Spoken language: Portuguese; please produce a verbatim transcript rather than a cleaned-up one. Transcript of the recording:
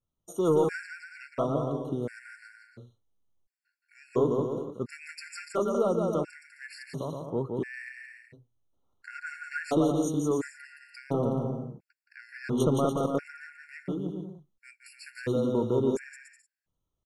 ferrou muito que eu tô ligado então, porque além desse jogo chamado de bobeira